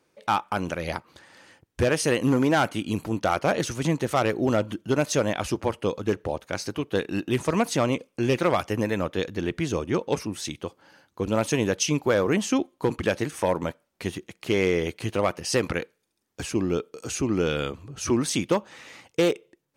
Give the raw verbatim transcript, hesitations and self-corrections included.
a Andrea. Per essere nominati in puntata è sufficiente fare una donazione a supporto del podcast. Tutte le informazioni le trovate nelle note dell'episodio o sul sito. Con donazioni da cinque euro in su compilate il form che, che, che trovate sempre sul, sul, sul sito e